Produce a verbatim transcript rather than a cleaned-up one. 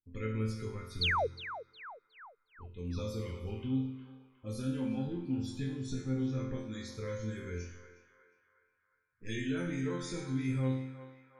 prebleskovať svet. Potom zazrel vodu a za ňou mohutnú stenu severozápadnej strážnej veže. Jej ľavý roh sa dvíhal